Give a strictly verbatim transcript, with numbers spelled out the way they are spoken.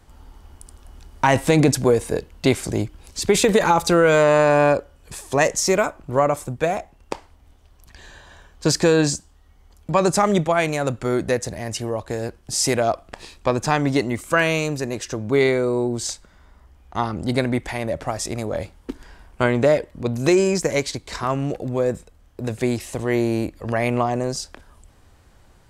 I think it's worth it, definitely. Especially if you're after a flat setup right off the bat. Just because by the time you buy any other boot that's an anti-rocker setup, by the time you get new frames and extra wheels, um, you're going to be paying that price anyway. Not only that, with these, they actually come with the V three rain liners,